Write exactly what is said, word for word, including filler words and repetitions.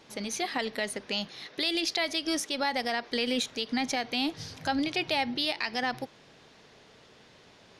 आसानी से हल कर सकते हैं। प्ले लिस्ट आ जाएगी, उसके बाद अगर आप प्ले लिस्ट देखना चाहते हैं, कम्युनिटी टैब भी है, अगर आपको